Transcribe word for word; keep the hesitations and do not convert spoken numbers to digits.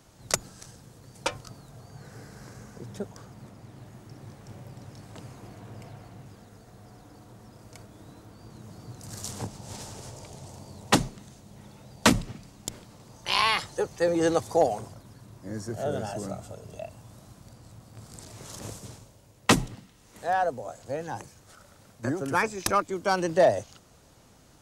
Itu. Ah, upp till en liten korn. Is it for this one? Yeah. Yeah, boy, very nice. That's the nicest shot you've done today.